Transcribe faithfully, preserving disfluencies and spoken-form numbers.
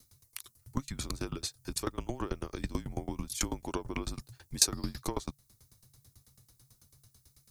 Põhjus on selles, et väga noorena ei toimu evolutsioon korrapäraselt, mis aga võib kaasa